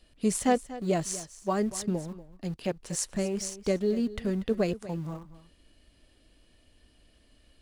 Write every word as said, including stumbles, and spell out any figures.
He said yes once more and kept his face steadily turned away from her.